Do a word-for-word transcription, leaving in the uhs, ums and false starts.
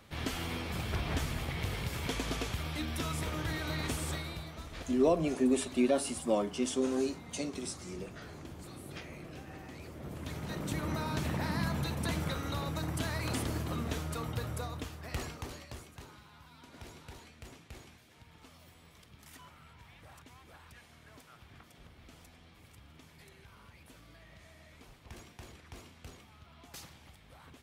I luoghi in cui questa attività si svolge sono i centri stile.